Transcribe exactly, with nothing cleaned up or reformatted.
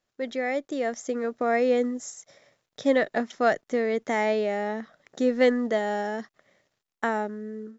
majority of Singaporeans cannot afford to retire given the um